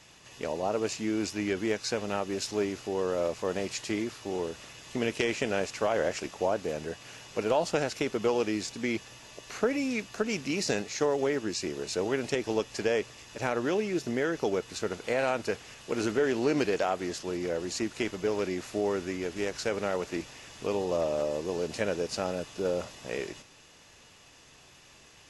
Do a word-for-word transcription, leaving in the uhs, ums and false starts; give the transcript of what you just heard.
You know, a lot of us use the uh, V X seven obviously for uh, for an H T, for communication, nice try, or actually quad-bander, but it also has capabilities to be a pretty, pretty decent shortwave receiver. So we're going to take a look today at how to really use the Miracle Whip to sort of add on to what is a very limited, obviously, uh, receive capability for the uh, V X seven R with the little uh, little antenna that's on it. Uh, hey,